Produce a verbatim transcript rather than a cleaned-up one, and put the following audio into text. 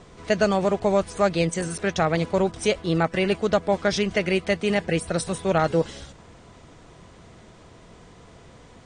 te da novo rukovodstvo Agencije za sprečavanje korupcije ima priliku da pokaže integritet i nepristrasnost u radu.